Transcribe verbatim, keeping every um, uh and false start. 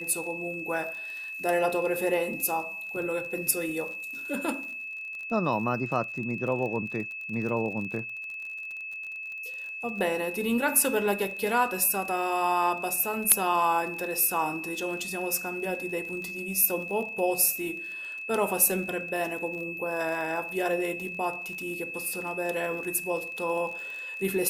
penso comunque dare la tua preferenza, quello che penso io. No, no, ma di fatti mi trovo con te, mi trovo con te. Va bene, ti ringrazio per la chiacchierata, è stata abbastanza interessante, diciamo ci siamo scambiati dei punti di vista un po' opposti, però fa sempre bene comunque avviare dei dibattiti che possono avere un risvolto riflessivo.